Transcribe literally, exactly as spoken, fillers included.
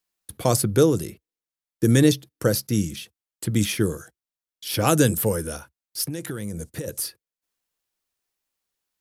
possibility, diminished prestige, to be sure. Schadenfreude, snickering in the pits.